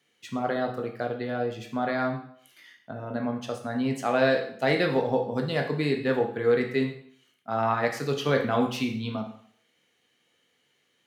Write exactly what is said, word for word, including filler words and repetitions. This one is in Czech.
Ježišmarja, Torikardia, Ježišmarja, nemám čas na nic, ale tady jde o, hodně jakoby jde o priority a jak se to člověk naučí vnímat.